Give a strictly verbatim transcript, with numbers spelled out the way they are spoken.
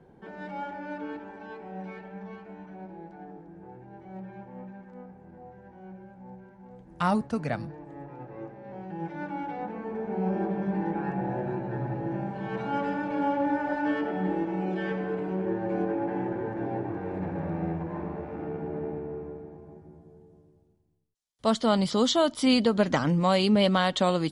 Autogram. Poštovani slušalci, dobar dan. Moje ime je Maja Čolović